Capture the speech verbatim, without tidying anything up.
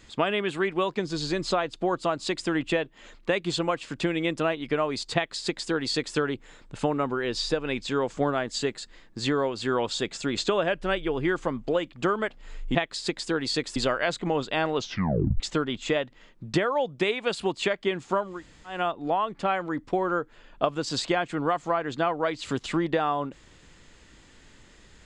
So my name is Reed Wilkins. This is Inside Sports on six thirty C H E D. Thank you so much for tuning in tonight. You can always text six thirty, six thirty. The phone number is seven eight zero, four nine six, zero zero six three. Still ahead tonight, you'll hear from Blake Dermott. He texts six thirty, six thirty. He's our Eskimos analyst, six thirty C H E D. Daryl Davis will check in from Regina, longtime reporter of the Saskatchewan Roughriders, now writes for Three Down.